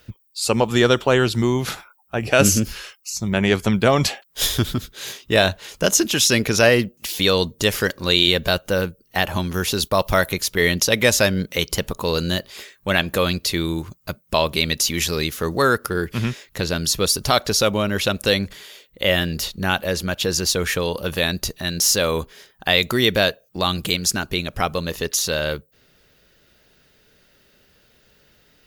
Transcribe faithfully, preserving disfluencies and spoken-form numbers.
some of the other players move, I guess. Mm-hmm. So many of them don't. Yeah, that's interesting because I feel differently about the at-home versus ballpark experience. I guess I'm atypical in that when I'm going to a ball game, it's usually for work or because mm-hmm. I'm supposed to talk to someone or something, and not as much as a social event. And so I agree about long games not being a problem if it's uh